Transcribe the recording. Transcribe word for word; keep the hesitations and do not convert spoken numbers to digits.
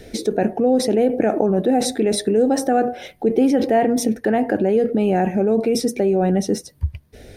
tuberkuloos ja leepra olnud ühest küljest küll õõvastavad, kuid teisalt äärmiselt kõnekad leiud meie arheoloogilisest leiuainesest.